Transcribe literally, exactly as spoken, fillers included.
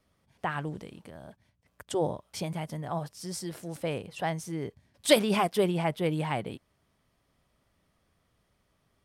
大陆的一个做现在真的哦知识付费算是最厉害最厉害最厉害的